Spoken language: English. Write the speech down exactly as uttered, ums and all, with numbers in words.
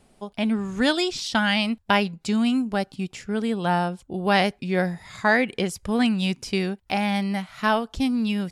and really shine by doing what you truly love, what your heart is pulling you to, and how can you